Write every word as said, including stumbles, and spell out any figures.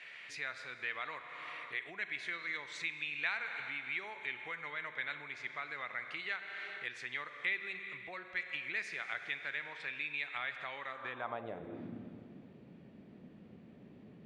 de valor. Eh, un episodio similar vivió el juez noveno penal municipal de Barranquilla, el señor Edwin Volpe Iglesia, a quien tenemos en línea a esta hora de la mañana.